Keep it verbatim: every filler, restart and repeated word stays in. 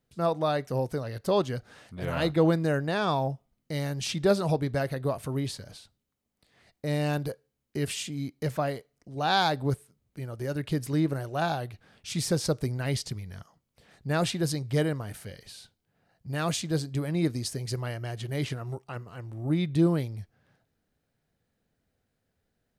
smelled like, the whole thing, like I told you. Yeah. And I go in there now and she doesn't hold me back. I go out for recess. And if she, if I lag with, you know, the other kids leave and I lag, she says something nice to me now. Now she doesn't get in my face. Now she doesn't do any of these things in my imagination. I'm, I'm, I'm redoing